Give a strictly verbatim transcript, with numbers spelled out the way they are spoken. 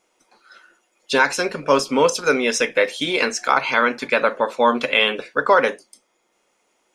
Jackson composed most of the music that he and Scott Heron together performed and recorded.